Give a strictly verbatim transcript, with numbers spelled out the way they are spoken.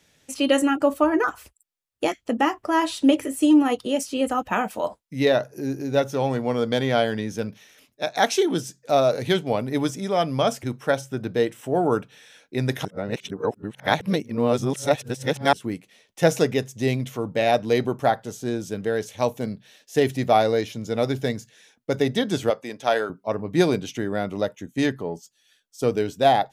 E S G does not go far enough. Yet the backlash makes it seem like E S G is all powerful. Yeah, that's only one of the many ironies. And actually, it was uh, here's one. It was Elon Musk who pressed the debate forward in the last week. Tesla gets dinged for bad labor practices and various health and safety violations and other things, but they did disrupt the entire automobile industry around electric vehicles. So there's that.